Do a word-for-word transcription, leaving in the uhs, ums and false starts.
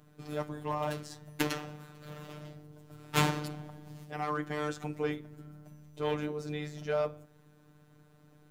The upper glides. And our repair is complete. Told you it was an easy job.